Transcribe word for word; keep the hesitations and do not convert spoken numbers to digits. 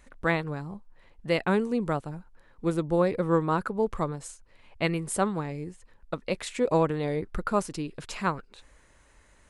Branwell, their only brother, was a boy of remarkable promise and in some ways of extraordinary precocity of talent.